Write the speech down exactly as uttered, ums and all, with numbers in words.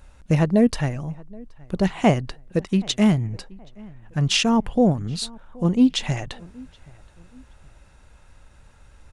They had no tail, but a head at each end, and sharp horns on each head.